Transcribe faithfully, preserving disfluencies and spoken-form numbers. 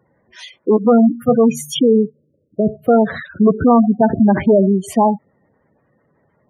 Ewan forestier dat voor le plan du parc Maria Luisa